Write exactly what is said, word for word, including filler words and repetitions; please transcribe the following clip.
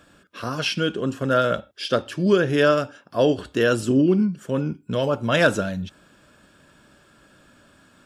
Haarschnitt und von der Statur her auch der Sohn von Norbert Meyer sein.